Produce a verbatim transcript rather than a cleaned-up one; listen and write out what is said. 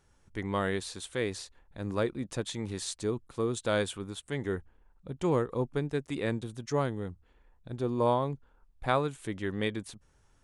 Marius's face, and lightly touching his still closed eyes with his finger, a door opened at the end of the drawing-room, and a long, pallid figure made its